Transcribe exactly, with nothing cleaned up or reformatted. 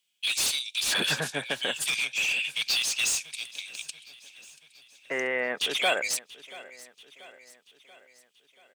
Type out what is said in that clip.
Eu tinha esquecido. É, cara,